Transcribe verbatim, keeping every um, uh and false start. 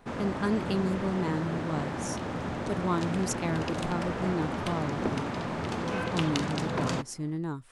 An unamiable man he was, but one whose error would probably not fall upon, if only he would die soon enough.